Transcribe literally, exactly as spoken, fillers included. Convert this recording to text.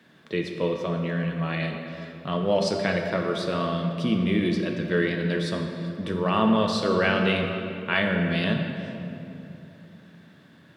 updates both on your end and my end. Uh, we'll also kind of cover some key news at the very end, and there's some drama surrounding Iron Man.